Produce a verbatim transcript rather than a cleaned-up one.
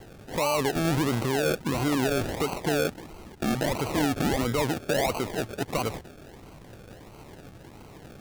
fall, they're easy to grip, the hand really sticks to it, and about the same thing when it doesn't fall, it's, just, it's, it's got a